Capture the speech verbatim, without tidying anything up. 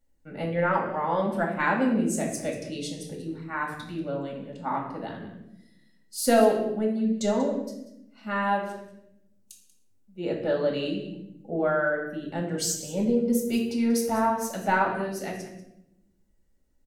And you're not wrong for having these expectations, but you have to be willing to talk to them. So when you don't have the ability or the understanding to speak to your spouse about those expectations,